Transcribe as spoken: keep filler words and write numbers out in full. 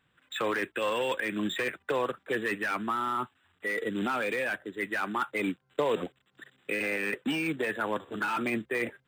sobre todo en un sector que se llama, eh, en una vereda que se llama El Toro. Eh, y desafortunadamente